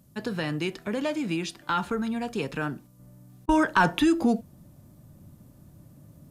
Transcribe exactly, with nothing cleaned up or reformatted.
të vendit relativisht afër me njëra tjetrën. Por aty ku